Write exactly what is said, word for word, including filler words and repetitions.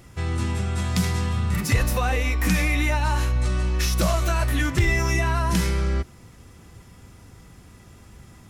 Где твои крылья, что так любил я?